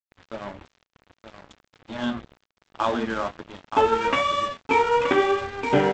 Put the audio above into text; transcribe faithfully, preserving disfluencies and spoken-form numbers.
So, so again, I'll lead it off again. I'll lead it off again.